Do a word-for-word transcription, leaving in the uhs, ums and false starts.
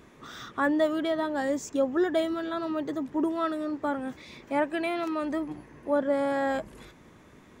அந்த வீடியோ தான் गाइस. எவ்வளோ டைமண்ட்லாம் நம்ம கிட்ட புடுவானுங்கன்னு பாருங்கள். ஏற்கனவே நம்ம வந்து ஒரு